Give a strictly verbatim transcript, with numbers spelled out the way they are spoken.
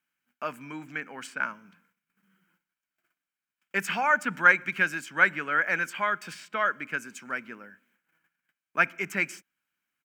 of movement or sound. It's hard to break because it's regular, and it's hard to start because it's regular. Like it takes